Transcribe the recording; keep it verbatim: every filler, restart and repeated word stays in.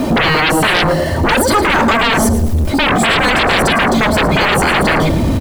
And so let's talk about all those different types of pansies.